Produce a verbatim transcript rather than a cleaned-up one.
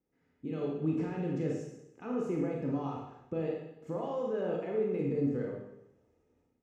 you know, we kind of just, I don't want to say write them off, but for all the, everything they've been through,